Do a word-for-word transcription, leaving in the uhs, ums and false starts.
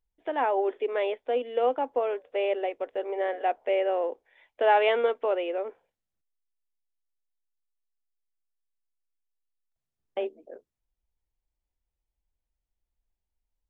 Esta es la última y estoy loca por verla y por terminarla, pero todavía no he podido. Ay, Dios.